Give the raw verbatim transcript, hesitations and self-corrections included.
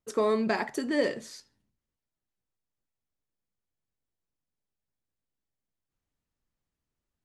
going back to this.